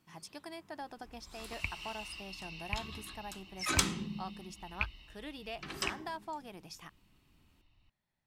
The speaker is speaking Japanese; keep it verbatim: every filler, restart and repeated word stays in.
はちきょくネットでお届けしているアポロステーションドライブディスカバリープレス。お送りしたのはくるりでワンダーフォーゲルでした。